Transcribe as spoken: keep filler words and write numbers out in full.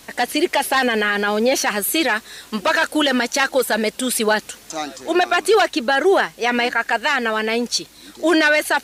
Akasirika sana na anaonyesha hasira mpaka kule Machakos ametusi watu. Umepatiwa kibarua ya maeka kadhaa na wananchi. Unaweza